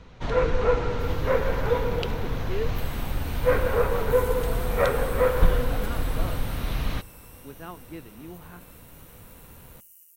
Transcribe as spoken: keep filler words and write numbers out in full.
Without giving, you will have to